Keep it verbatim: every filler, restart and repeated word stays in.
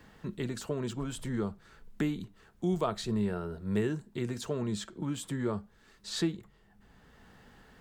elektronisk udstyr, B. Uvaccinerede med elektronisk udstyr, C.